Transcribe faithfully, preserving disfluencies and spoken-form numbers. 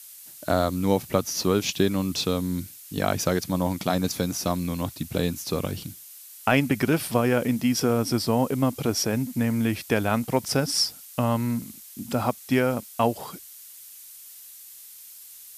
ähm, nur auf Platz zwölf stehen und ähm, ja, ich sage jetzt mal noch ein kleines Fenster haben, nur noch die Play-ins zu erreichen. Ein Begriff war ja in dieser Saison immer präsent, nämlich der Lernprozess. Ähm, da habt ihr auch